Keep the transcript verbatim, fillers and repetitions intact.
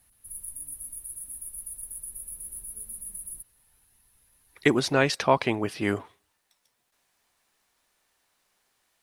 It was nice talking with you.